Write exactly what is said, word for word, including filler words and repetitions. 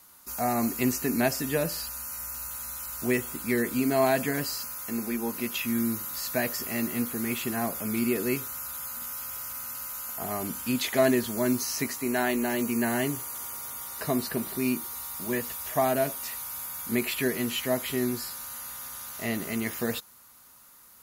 um, instant message us with your email address, and we will get you specs and information out immediately. Um, each gun is one hundred sixty-nine ninety-nine. Comes complete with product, mixture instructions, and, and your first